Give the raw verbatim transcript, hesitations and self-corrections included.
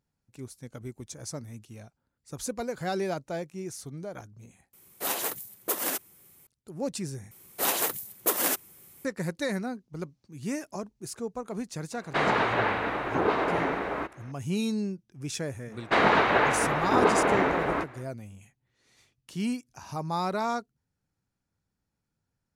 कि उसने कभी कुछ ऐसा नहीं किया। सबसे पहले ख्याल ये आता है कि सुंदर आदमी है। तो वो चीज़ें हैं कहते हैं ना, मतलब ये, और इसके ऊपर कभी चर्चा करना चाहिए। महीन विषय है, समाज इसके ऊपर अभी तक गया नहीं है कि हमारा